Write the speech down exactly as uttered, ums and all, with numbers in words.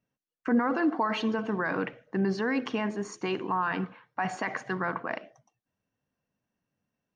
For northern portions of the road, the Missouri-Kansas state line bisects the roadway.